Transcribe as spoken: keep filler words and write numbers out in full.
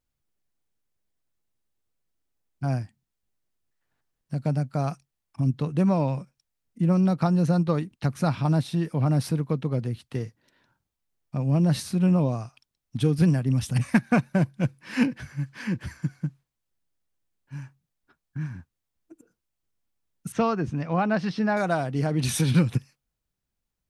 はい。なかなか、本当、でも、いろんな患者さんとたくさん話、お話しすることができて、あお話しするのは上手になりましたね。そうですね。お話ししながらリハビリするので。